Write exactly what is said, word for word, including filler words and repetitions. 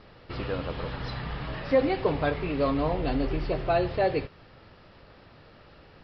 Se había compartido, ¿no?, una noticia falsa de